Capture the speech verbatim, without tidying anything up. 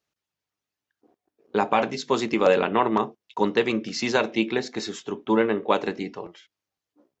La part dispositiva de la norma conté vint-i-sis articles que s'estructuren en quatre títols.